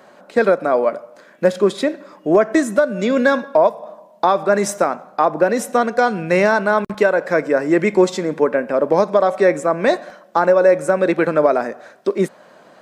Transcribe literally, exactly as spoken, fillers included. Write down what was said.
खेल रत्न award. Next question, what is the new name of Afghanistan? Afghanistan का नया नाम क्या रखा गया? ये भी क्वेश्चन इंपॉर्टेंट है और बहुत बार आपके एग्जाम में आने वाले एग्जाम में रिपीट होने वाला है। तो इस